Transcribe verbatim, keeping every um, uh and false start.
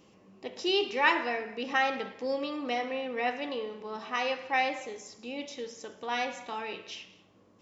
The key driver behind the booming memory revenue were higher prices due to supply shortage.